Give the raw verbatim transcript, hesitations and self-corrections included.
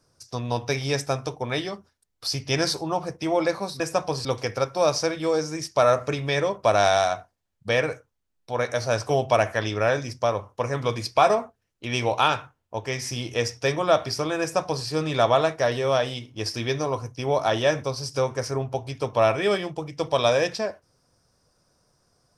no, no te guíes tanto con ello. Si tienes un objetivo lejos de esta posición, lo que trato de hacer yo es disparar primero para ver, por, o sea, es como para calibrar el disparo. Por ejemplo, disparo y digo, ah, ok, si es, tengo la pistola en esta posición y la bala cayó ahí y estoy viendo el objetivo allá, entonces tengo que hacer un poquito para arriba y un poquito para la derecha